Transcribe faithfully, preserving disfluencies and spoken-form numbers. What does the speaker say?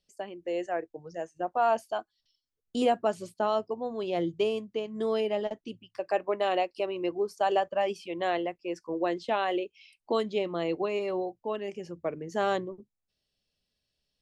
esta gente debe saber cómo se hace esa pasta. Y la pasta estaba como muy al dente, no era la típica carbonara que a mí me gusta, la tradicional, la que es con guanciale, con yema de huevo, con el queso parmesano.